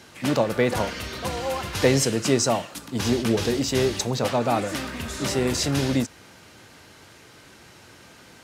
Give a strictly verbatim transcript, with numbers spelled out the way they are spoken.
舞蹈的 battle、dancer 的介绍，以及我的一些从小到大的一些心路历程。